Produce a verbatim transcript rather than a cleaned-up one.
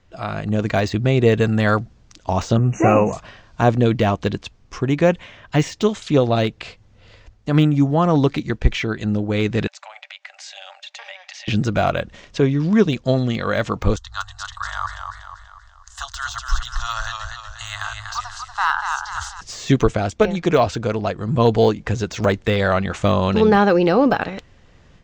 uh, I know the guys who made it, and they're awesome. So I have no doubt that it's pretty good. I still feel like, I mean, you want to look at your picture in the way that it's going to be consumed to make decisions about it. So you really only are ever posting on Instagram. Filters are pretty good and it's super fast. But yeah. You could also go to Lightroom Mobile because it's right there on your phone. Well, and now that we know about it.